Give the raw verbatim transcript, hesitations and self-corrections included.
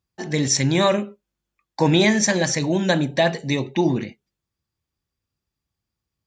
del Señor comienza en la segunda mitad de octubre.